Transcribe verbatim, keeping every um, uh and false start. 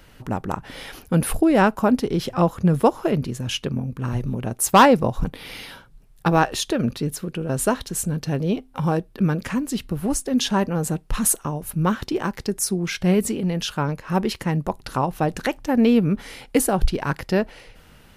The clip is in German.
bla bla. Und früher konnte ich auch eine Woche in dieser Stimmung bleiben oder zwei Wochen. Aber stimmt, jetzt wo du das sagtest, Nathalie, heute, man kann sich bewusst entscheiden und man sagt, pass auf, mach die Akte zu, stell sie in den Schrank, habe ich keinen Bock drauf, weil direkt daneben ist auch die Akte,